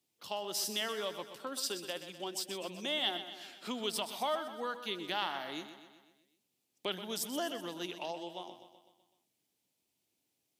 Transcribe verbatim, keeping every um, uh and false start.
call a scenario of a person that he once knew, a man who was a hard-working guy, but who was literally all alone.